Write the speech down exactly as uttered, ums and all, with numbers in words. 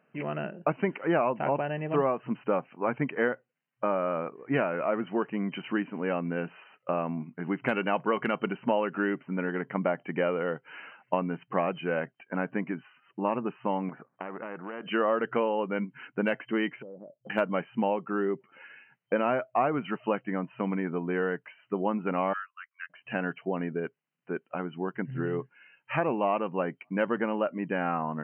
You want to I think, yeah, I'll, talk I'll about any of them? Throw out some stuff. I think, uh, yeah, I was working just recently on this. Um, we've kind of now broken up into smaller groups and then are going to come back together on this project. And I think it's a lot of the songs, I, I had read your article, and then the next week so I had my small group. And I, I was reflecting on so many of the lyrics, the ones in our like next ten or twenty that, that I was working mm-hmm. through, had a lot of like, never gonna let me down, or